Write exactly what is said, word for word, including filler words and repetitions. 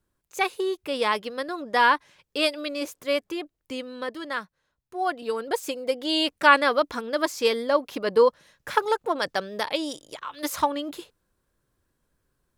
ꯆꯍꯤ ꯀꯌꯥꯒꯤ ꯃꯅꯨꯡꯗ ꯑꯦꯗꯃꯤꯅꯤꯁꯇ꯭ꯔꯦꯇꯤꯕ ꯇꯤꯝ ꯑꯗꯨꯅ ꯄꯣꯠ ꯌꯣꯟꯕꯁꯤꯡꯗꯒꯤ ꯀꯥꯟꯅꯕ ꯐꯪꯅꯕ ꯁꯦꯜ ꯂꯧꯈꯤꯕꯗꯨ ꯈꯪꯂꯛꯄ ꯃꯇꯝꯗ ꯑꯩ ꯌꯥꯝꯅ ꯁꯥꯎꯅꯤꯡꯈꯤ꯫